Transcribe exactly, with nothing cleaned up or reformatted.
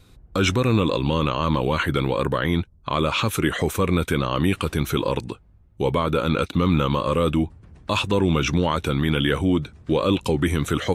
أجبرنا الألمان عام واحد وأربعين على حفر حفرنة عميقة في الأرض، وبعد أن أتممنا ما أرادوا أحضروا مجموعة من اليهود وألقوا بهم في الحفرة.